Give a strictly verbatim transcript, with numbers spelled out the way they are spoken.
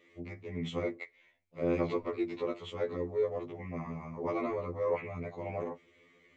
جميل سوهاج. آه، يعتبر جدي اتولد في سوهاج، أبويا برضه ما ولا أنا ولا أبويا رحنا هناك ولا مرة.